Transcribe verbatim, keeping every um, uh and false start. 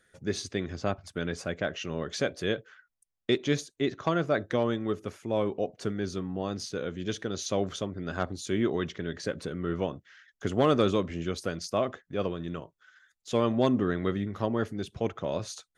this thing has happened to me, and I take action or accept it. It just, it's kind of that going with the flow optimism mindset of you're just going to solve something that happens to you, or you're just going to accept it and move on. Because one of those options, you're staying stuck. The other one, you're not. So I'm wondering whether you can come away from this podcast